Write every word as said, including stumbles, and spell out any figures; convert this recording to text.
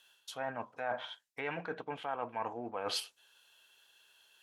نسوان وبتاع. هي ممكن تكون فعلا مرغوبة يا اسطى.